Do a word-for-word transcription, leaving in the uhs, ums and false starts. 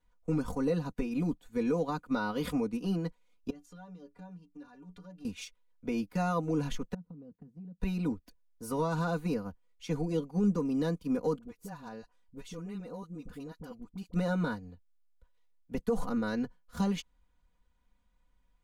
הוא מחולל הפעילות ולא רק מעריך מודיעין, יצרה מרקם התנהלות רגיש, בעיקר מול השותף המרכזי לפעילות, זרוע האוויר, שהוא ארגון דומיננטי מאוד בצה"ל, ושונה מאוד מבחינה תרבותית מאמן. בתוך אמן חל